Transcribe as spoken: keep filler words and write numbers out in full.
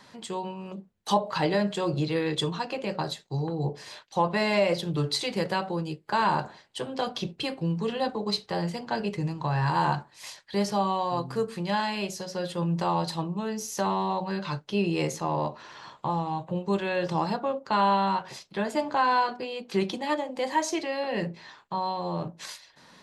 좀 법 관련 쪽 일을 좀 하게 돼가지고 법에 좀 노출이 되다 보니까 좀 더 깊이 공부를 해보고 싶다는 생각이 드는 거야. 그래서 그 음, 분야에 있어서 좀 더 전문성을 갖기 위해서 어, 공부를 더 해볼까 이런 생각이 들긴 하는데 사실은 어,